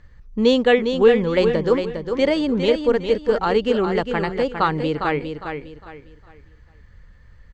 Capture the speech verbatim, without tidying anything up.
நீங்கள் உள் நுழைந்ததும் திரையின் மேற்புறத்திற்கு அருகில் உள்ள கணக்கை காண்பீர்கள்.